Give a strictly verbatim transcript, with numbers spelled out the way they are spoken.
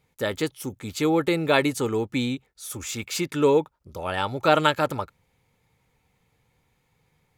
त्याचे चुकीचे वटेन गाडी चलोवपी सुशिक्षीत लोक दोळ्यांमुखार नाकात म्हाका.